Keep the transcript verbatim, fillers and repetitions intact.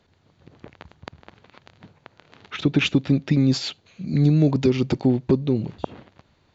Что ты что-то ты не, не мог даже такого подумать.